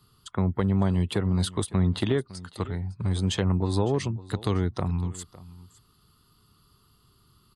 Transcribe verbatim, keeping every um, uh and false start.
пониманию термина искусственный интеллект, который ну, изначально был заложен, который там